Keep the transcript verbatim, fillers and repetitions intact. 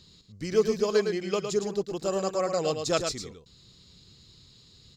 বিরোধী দলের নির্লজ্জের মতো প্রতারণা করাটা লজ্জার ছিল।